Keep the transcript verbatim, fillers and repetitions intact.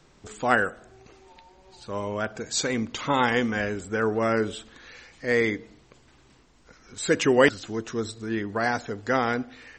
fire. So at the same time as there was a situation which was the wrath of God,